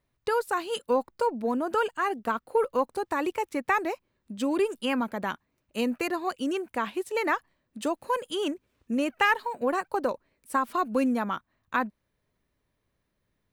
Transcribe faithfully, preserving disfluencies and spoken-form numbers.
ᱴᱟᱹᱣ ᱥᱟᱹᱦᱤ ᱚᱠᱛᱚ ᱵᱚᱱᱚᱫᱚᱞ ᱟᱨ ᱜᱟᱹᱠᱷᱩᱲ ᱚᱠᱛᱚ ᱛᱟᱹᱞᱤᱠᱟ ᱪᱮᱛᱟᱱ ᱨᱮ ᱡᱳᱨᱤᱧ ᱮᱢ ᱟᱠᱟᱫᱟ, ᱮᱱᱛᱮᱨᱮᱦᱚᱸ ᱤᱧᱤᱧ ᱠᱟᱺᱦᱤᱥ ᱞᱮᱱᱟ ᱡᱚᱠᱷᱚᱱ ᱤᱧ ᱱᱮᱛᱟᱨ ᱦᱚᱸ ᱚᱲᱟᱜ ᱠᱚᱫᱚ ᱥᱟᱯᱷᱟ ᱵᱟᱹᱧ ᱧᱟᱢᱟ ᱟᱨ